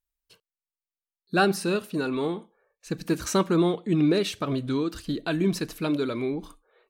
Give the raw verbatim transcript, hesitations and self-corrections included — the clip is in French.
L'âme sœur, finalement, c'est peut-être simplement une mèche parmi d'autres qui allume cette flamme de l'amour